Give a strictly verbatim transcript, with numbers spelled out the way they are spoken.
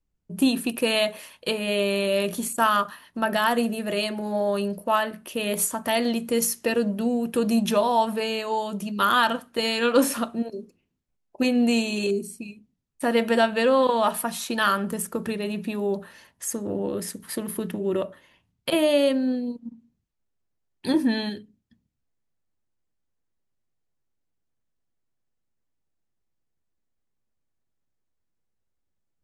scientifiche e chissà, magari vivremo in qualche satellite sperduto di Giove o di Marte, non lo so. Mm. Quindi sì, sarebbe davvero affascinante scoprire di più su- su- sul futuro. E, mhm,